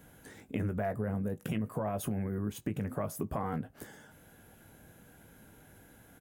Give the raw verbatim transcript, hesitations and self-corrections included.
in the background that came across when we were speaking across the pond.